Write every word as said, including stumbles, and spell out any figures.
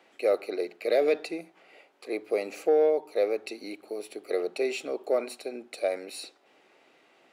calculate gravity. three point four, gravity equals to gravitational constant times